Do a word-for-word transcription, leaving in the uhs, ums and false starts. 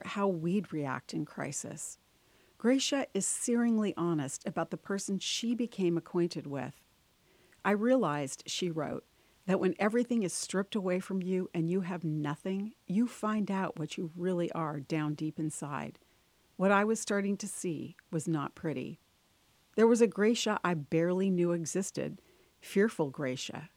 how we'd react in crisis. Gracia is searingly honest about the person she became acquainted with. I realized, she wrote, that when everything is stripped away from you and you have nothing, you find out what you really are down deep inside. What I was starting to see was not pretty. There was a Gracia I barely knew existed, fearful Gracia,